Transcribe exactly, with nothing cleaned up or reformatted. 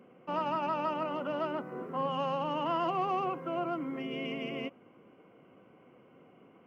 After me.